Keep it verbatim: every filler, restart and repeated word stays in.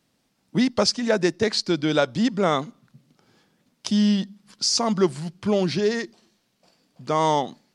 Oui, parce qu'il y a des textes de la Bible qui semblent vous plonger dans